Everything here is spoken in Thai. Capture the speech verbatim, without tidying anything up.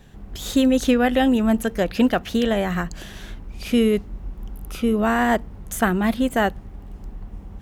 พี่ไม่คิดว่าเรื่องนี้มันจะเกิดขึ้นกับพี่เลยอะค่ะคือคือว่าสามารถที่จะ